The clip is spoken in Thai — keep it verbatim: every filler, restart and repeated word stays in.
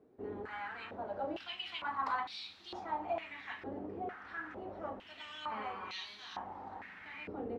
แล้วเนี่ยแล้วก็ไม่ค่อยมีใครมาทำอะไรดิฉันเองนะคะก็แค่ทำที่พักก็ได้อะไรอย่างเงี้ยค่ะให้คนได้